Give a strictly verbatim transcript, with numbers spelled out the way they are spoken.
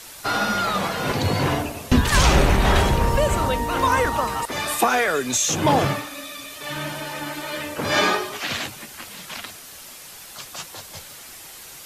Fizzling fireballs! Fire and smoke!